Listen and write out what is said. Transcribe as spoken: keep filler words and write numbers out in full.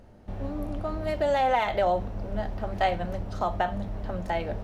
ก็ไม่เป็นไรแหละเดี๋ยวทำใจแป๊บนึงขอแป๊บนึงทำใจก่อน